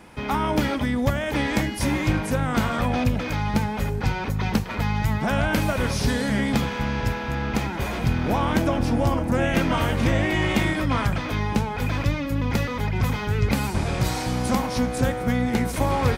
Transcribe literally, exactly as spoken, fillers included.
I will be waiting tea time, and that is shame. Why don't you wanna play my game? Don't you take me for a